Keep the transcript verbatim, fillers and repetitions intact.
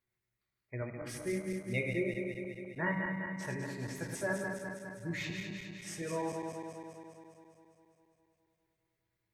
Jenom prsty, někdy, ne, celým svým srdcem, duší, silou.